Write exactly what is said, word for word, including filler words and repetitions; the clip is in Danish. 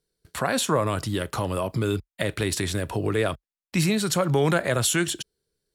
price runner, de er kommet op med, at PlayStation er populær. De seneste tolv måneder er der søgt